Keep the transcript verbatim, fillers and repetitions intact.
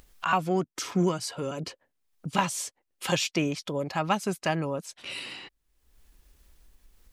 Avo-Tours hört. Was verstehe ich drunter? Was ist da los?